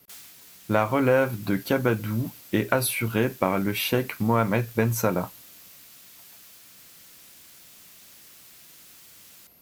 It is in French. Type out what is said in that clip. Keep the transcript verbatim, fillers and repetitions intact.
La relève de Kabadou est assurée par le cheikh Mohammed Ben Salah.